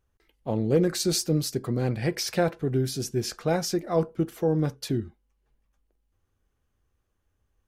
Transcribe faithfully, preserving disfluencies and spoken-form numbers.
On Linux systems, the command hexcat produces this classic output format too.